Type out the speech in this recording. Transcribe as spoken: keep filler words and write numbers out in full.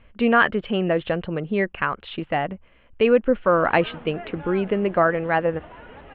"Do not detain those gentlemen here, Count," she said. "They would prefer, I should think, to breathe in the garden rather than